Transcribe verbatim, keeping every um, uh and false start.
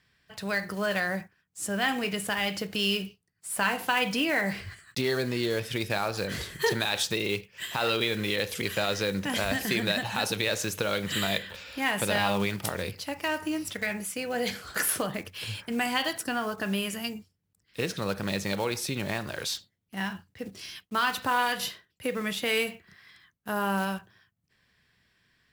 to wear glitter. So then we decided to be sci-fi deer. Deer in the year three thousand to match the Halloween in the year three thousand uh, theme that House of Yes is throwing tonight yeah, for so their Halloween party. Check out the Instagram to see what it looks like. In my head, it's going to look amazing. It is going to look amazing. I've already seen your antlers. Yeah. Mod Podge, paper mache, uh,